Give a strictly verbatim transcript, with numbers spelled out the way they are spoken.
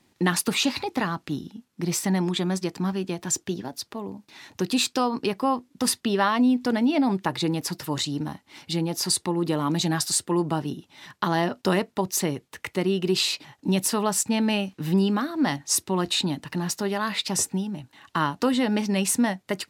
nás to všechny trápí, když se nemůžeme s dětma vidět a zpívat spolu. Totiž to, jako to zpívání, to není jenom tak, že něco tvoříme, že něco spolu děláme, že nás to spolu baví, ale to je pocit, který, když něco vlastně my vnímáme společně, tak nás to dělá šťastnými. A to, že my nejsme teď